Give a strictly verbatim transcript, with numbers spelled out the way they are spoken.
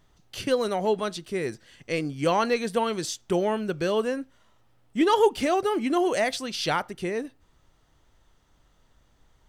killing a whole bunch of kids, and y'all niggas don't even storm the building. You know who killed him? You know who actually shot the kid?